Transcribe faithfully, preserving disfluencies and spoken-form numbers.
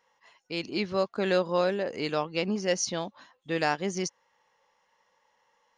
Il évoque le rôle et l'organisation de la résistance.